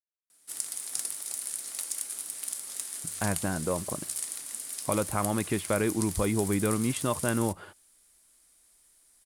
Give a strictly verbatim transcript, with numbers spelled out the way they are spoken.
عرض اندام کنه. حالا تمام کشورهای اروپایی هویدا رو میشناختن و